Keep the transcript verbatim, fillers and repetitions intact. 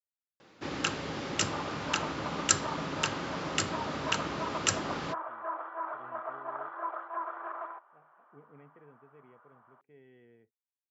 Una interesante sería, por ejemplo, que